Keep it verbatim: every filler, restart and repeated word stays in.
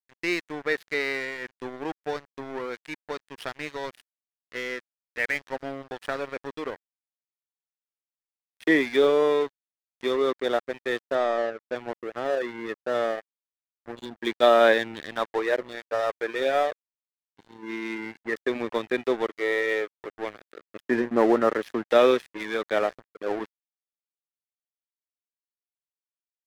sí, tú ves que en tu grupo, en tu equipo, en tus amigos, eh, te ven como un boxeador de futuro. Sí, yo, yo veo que la gente está, está emocionada y está muy implicada en, en apoyarme en cada pelea y, y estoy muy contento porque, pues bueno, estoy teniendo buenos resultados y veo que a la gente le gusta.